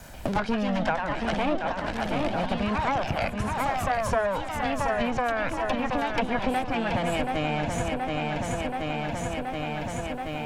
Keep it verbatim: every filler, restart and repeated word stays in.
Working in the dark today, you could be in politics. So, so these are, these are, if you're connecting with any of these, these, these, these, these,